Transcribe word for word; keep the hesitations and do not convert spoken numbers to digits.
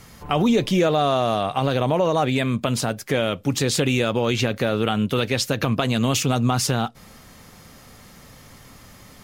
Avui aquí a la, a la Gramola de l'Avi hem pensat que potser seria bo, ja que durant tota aquesta campanya no ha sonat massa